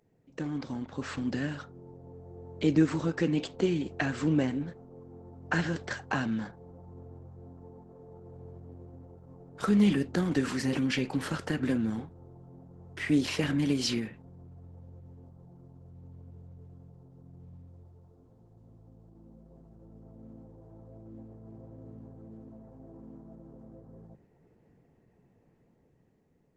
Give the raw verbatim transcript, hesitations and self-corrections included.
Tendre en profondeur et de vous reconnecter à vous-même, à votre âme. Prenez le temps de vous allonger confortablement, puis fermez les yeux.